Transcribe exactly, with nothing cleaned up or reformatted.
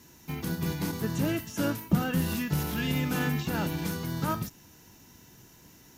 The tapes of pottage, you'd scream and shout.